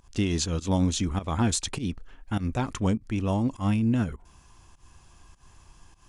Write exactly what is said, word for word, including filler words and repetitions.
Dears, as long as you have a house to keep, and that won't be long, I know.